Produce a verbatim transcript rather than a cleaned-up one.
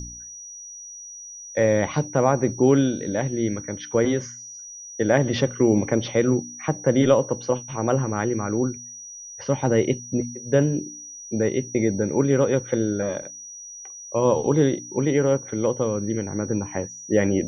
آه، حتى بعد الجول الاهلي ما كانش كويس. الاهلي شكله ما كانش حلو، حتى ليه لقطه بصراحه عملها مع علي معلول. بصراحه ضايقتني جدا. ضايقتني جدا. قول لي رايك في ال... اه قول لي قول لي ايه رايك في اللقطه دي من عماد النحاس يعني؟